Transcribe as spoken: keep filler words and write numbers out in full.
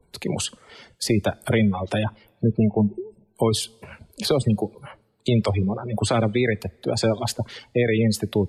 tutkimus siitä rinnalta. Ja nyt niin kuin olisi, se olisi niin kuin intohimona niin kuin saada viritettyä sellaista eri instituut,